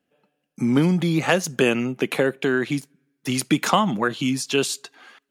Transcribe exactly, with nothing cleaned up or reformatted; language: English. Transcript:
Mundi has been the character he's he's become, where he's just